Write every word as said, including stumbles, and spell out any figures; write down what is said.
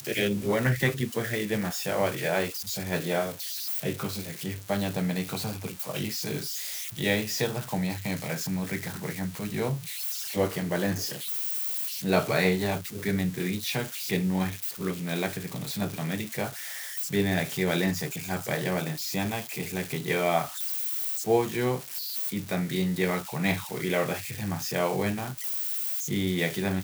Eh, lo bueno es que aquí pues hay demasiada variedad, hay cosas de allá, hay cosas de aquí de España, también hay cosas de otros países y hay ciertas comidas que me parecen muy ricas. Por ejemplo, yo vivo aquí en Valencia. La paella propiamente dicha, que no es por lo general la que se conoce en Latinoamérica, viene de aquí de Valencia, que es la paella valenciana, que es la que lleva pollo y también lleva conejo. Y la verdad es que es demasiado buena. Y aquí también